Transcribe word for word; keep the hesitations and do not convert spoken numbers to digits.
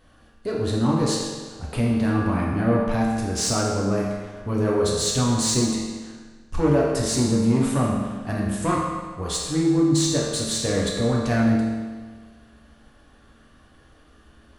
It was in August. I came down by a narrow path to the side of the lake where there was a stone seat, pulled up to see the view from, and in front was three wooden steps of stairs going down into